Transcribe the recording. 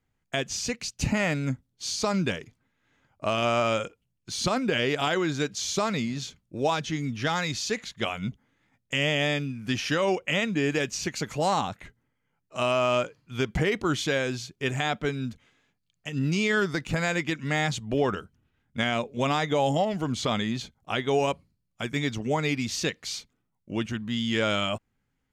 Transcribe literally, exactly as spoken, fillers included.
at six ten Sunday. Uh, Sunday, I was at Sonny's watching Johnny Six Gun, and the show ended at six o'clock. Uh, the paper says it happened near the Connecticut-Mass border. Now, when I go home from Sonny's, I go up, I think it's one eighty-six, which would be uh,